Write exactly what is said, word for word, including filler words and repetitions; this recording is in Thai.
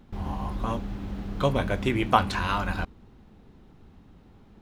อ๋อก็ก็เหมือนกับที่วิปตอนเช้านะครับ